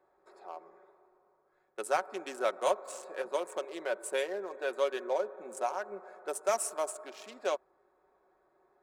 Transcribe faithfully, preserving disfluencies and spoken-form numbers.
haben. Da sagt ihm dieser Gott, er soll von ihm erzählen und er soll den Leuten sagen, dass das, was geschieht,